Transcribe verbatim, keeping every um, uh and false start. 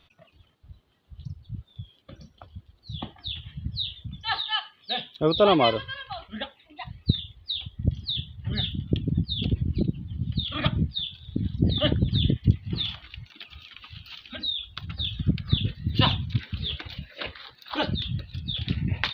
अब तो ना मारो